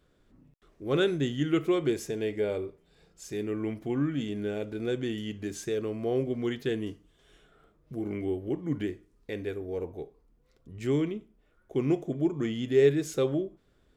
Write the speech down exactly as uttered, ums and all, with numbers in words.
wonande yillotoɓe Sénégal seeno lumpol ina adanaɓe yidde seeno mawgo Mauritanie ɓurgo woɗɗude e nder worgo joni ko nokku ɓurɗo yiɗede sabu